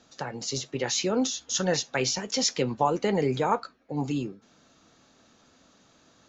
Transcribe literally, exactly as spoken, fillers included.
Les inspiracions són els paisatges que envolten el lloc on viu.